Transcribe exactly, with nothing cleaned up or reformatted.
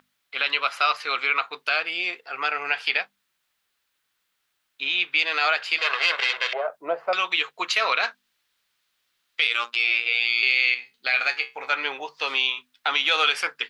el año pasado se volvieron a juntar y armaron una gira. Y vienen ahora a Chile en noviembre. En realidad no es algo que yo escuche ahora, pero que la verdad que es por darme un gusto a mi, a mi yo adolescente.